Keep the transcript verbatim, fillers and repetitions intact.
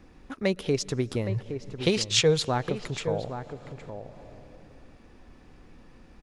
Make haste to begin. Haste shows lack of control.